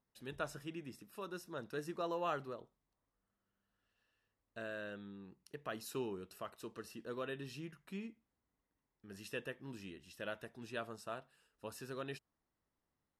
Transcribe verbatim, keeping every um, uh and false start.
Está-se a rir e diz, tipo, foda-se, mano, tu és igual ao Hardwell. Um, epá, e sou, eu de facto sou parecido. Agora era giro que... Mas isto é tecnologia, isto era a tecnologia a avançar. Vocês agora neste...